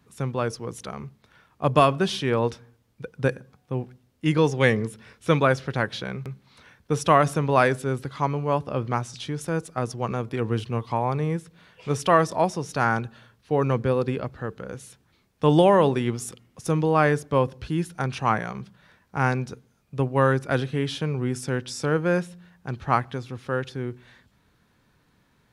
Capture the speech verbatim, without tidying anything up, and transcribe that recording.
symbolize wisdom. Above the shield, the, the eagle's wings symbolize protection. The star symbolizes the Commonwealth of Massachusetts as one of the original colonies. The stars also stand for nobility of purpose. The laurel leaves symbolize both peace and triumph, and the words education, research, service, and practice refer to